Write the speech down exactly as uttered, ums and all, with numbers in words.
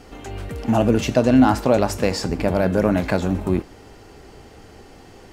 ma la velocità del nastro è la stessa di che avrebbero nel caso in cui